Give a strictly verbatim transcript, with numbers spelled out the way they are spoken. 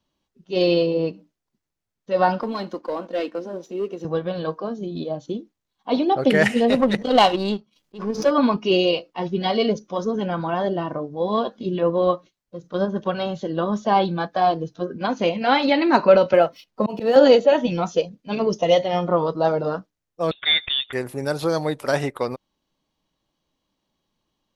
que se van como en tu contra y cosas así, de que se vuelven locos y así. Hay una Ok. película, hace poquito la vi, y justo como que al final el esposo se enamora de la robot y luego la esposa se pone celosa y mata al esposo. No sé, no, ya no me acuerdo, pero como que veo de esas y no sé, no me gustaría tener un robot, la verdad. Ok, que el final suena muy trágico, ¿no?